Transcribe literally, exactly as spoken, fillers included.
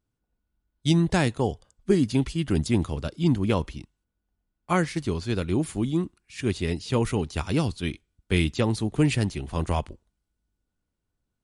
因代购未经批准进口的印度药品，二十九岁的刘福英涉嫌销售假药罪被江苏昆山警方抓捕。